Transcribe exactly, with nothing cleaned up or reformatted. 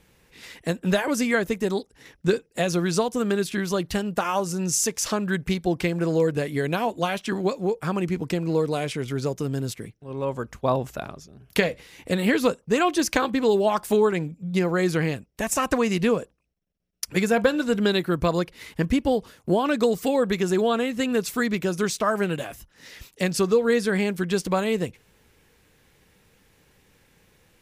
And that was a year, I think, that the, as a result of the ministry, it was like ten thousand six hundred people came to the Lord that year. Now, last year, what, what, how many people came to the Lord last year as a result of the ministry? A little over twelve thousand. Okay. And here's what, they don't just count people to walk forward and, you know, raise their hand. That's not the way they do it. Because I've been to the Dominican Republic, and people want to go forward because they want anything that's free because they're starving to death. And so they'll raise their hand for just about anything.